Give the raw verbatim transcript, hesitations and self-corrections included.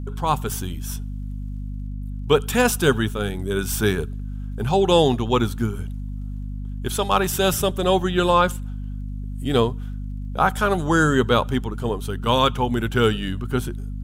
the prophecies. But test everything that is said and hold on to what is good. If somebody says something over your life, you know, I kind of worry about people that come up and say, God told me to tell you, because it,